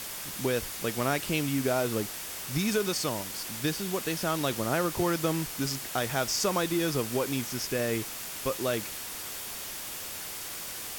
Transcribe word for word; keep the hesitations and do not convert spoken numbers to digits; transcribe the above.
with, like, when I came to you guys, like, these are the songs. This is what they sound like when I recorded them. This is, I have some ideas of what needs to stay, but, like,